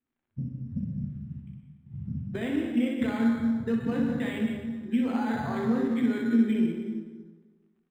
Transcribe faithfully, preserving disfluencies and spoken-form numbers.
When he comes the first time, you are almost sure to win.